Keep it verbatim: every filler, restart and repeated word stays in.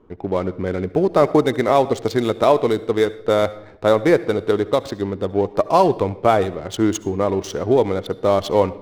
kuvaa nyt meillä, niin puhutaan kuitenkin autosta sillä, että Autoliitto viettää, tai on viettänyt yli kaksikymmentä vuotta auton päivää syyskuun alussa, ja huomenna se taas on.